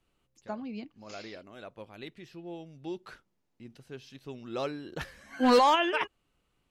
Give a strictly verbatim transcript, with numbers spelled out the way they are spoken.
Está claro, muy bien. Molaría, ¿no? El Apocalipsis hubo un bug y entonces hizo un LOL. ¿Un LOL?